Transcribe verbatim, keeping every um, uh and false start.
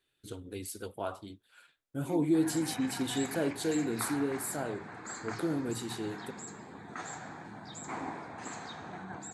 这种类似的话题。然后约基奇其实在这一轮系列赛，我个人认为其实